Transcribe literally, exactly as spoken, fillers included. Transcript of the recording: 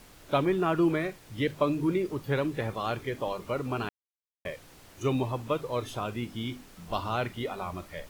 तमिलनाडु में ये पंगुनी उथिरम त्यौहार के तौर पर मनाया जाता है, जो मोहब्बत और शादी की बहार की अलामत है।